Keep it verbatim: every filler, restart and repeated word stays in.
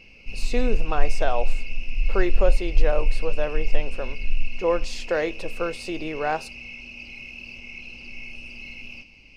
soothe myself pre-pussy jokes with everything from George Strait to First C D Rascal.